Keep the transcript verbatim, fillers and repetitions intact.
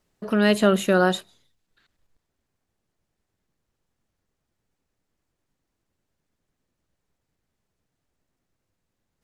kurmaya çalışıyorlar.